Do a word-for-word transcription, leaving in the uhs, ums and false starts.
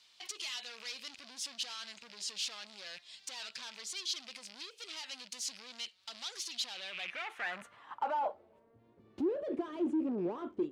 Together, Raven, producer John, and producer Sean here to have a conversation because we've been having a disagreement amongst each other, my girlfriends, about do the guys even want these?